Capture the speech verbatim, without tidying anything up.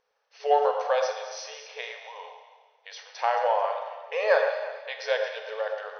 Former President C K Wu is from Taiwan, and Executive Director